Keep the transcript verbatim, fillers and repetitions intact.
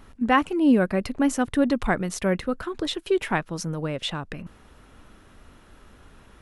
Back in New York, I took myself to a department store to accomplish a few trifles in the way of shopping.